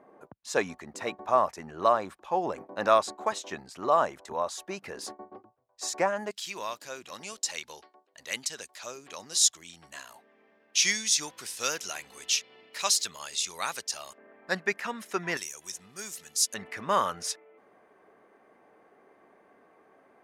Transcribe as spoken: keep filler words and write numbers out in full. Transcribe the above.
so you can take part in live polling and ask questions live to our speakers. Scan the Q R code on your table and enter the code on the screen now. Choose your preferred language, customize your avatar, and become familiar with movements and commands